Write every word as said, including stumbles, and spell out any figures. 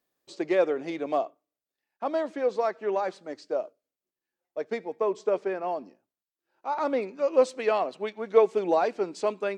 together and heat them up. How many ever feels like your life's mixed up? Like people throw stuff in on you. I mean, let's be honest. We, we go through life and some things